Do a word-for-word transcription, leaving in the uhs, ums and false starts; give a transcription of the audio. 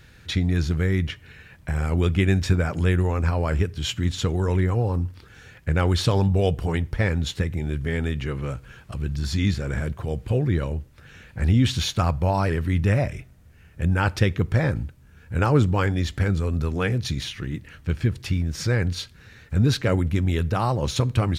eighteen years of age. Uh, we'll get into that later on, how I hit the streets so early on. And I was selling ballpoint pens, taking advantage of a of a disease that I had called polio. And he used to stop by every day and not take a pen. And I was buying these pens on Delancey Street for fifteen cents. And this guy would give me a dollar. Sometimes